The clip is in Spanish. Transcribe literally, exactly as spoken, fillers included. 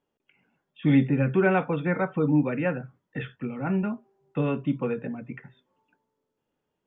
Su literatura en la posguerra fue muy variada, explorando todo tipo de temáticas.